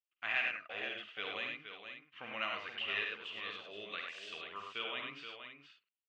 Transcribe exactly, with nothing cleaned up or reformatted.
I had an old filling from when I was a kid. It was one of those old, like, silver fillings.